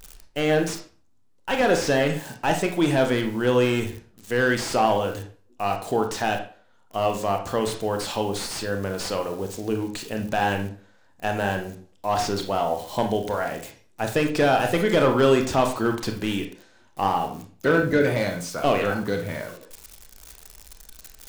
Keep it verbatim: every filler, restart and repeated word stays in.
And I got to say, I think we have a really very solid uh, quartet of uh, pro sports hosts here in Minnesota with Luke and Ben and then us as well. Humble brag. I think uh, I think we got a really tough group to beat. Um, They're in good hands, though. Oh, yeah. They're in good hands.